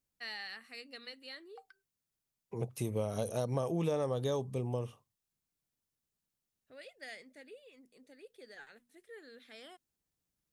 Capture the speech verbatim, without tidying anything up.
آه حاجة جماد يعني. انت بقى ما اقول انا ما اجاوب بالمره. هو ايه ده؟ انت ليه انت ليه كده؟ على فكرة الحياة